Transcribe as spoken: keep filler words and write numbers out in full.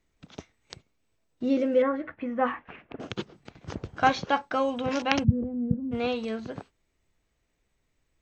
Yiyelim birazcık pizza. Kaç dakika olduğunu ben göremiyorum. Ne yazık.